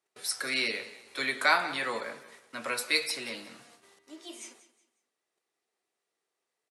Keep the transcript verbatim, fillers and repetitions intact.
В сквере Туликам Героя на проспекте Ленина.